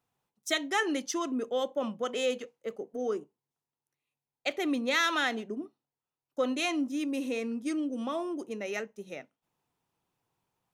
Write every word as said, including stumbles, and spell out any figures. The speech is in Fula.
caggal nde codmi o pom boɗejo e ko ɓooyi, ete mi nyamani ɗum, ko nden jimi hen ngilngu mawngu ina yalti hen.